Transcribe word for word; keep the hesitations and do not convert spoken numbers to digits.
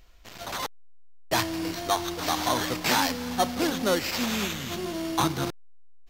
That is not the house of crime. A prisoner seized on the